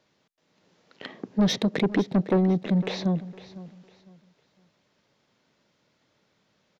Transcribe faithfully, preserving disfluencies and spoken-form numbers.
На что крепить напольные плинтуса?